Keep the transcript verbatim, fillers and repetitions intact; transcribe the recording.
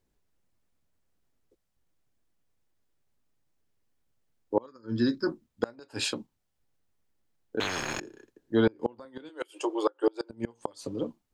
Bu arada öncelikle ben de taşım. Eee, göre oradan göremiyorsun çok uzak. Gözlerinde miyop var sanırım.